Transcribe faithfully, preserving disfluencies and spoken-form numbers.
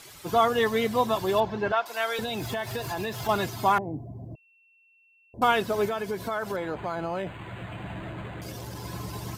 It was already a rebuild, but we opened it up and everything, checked it, and this one is fine. Fine, so we got a good carburetor finally.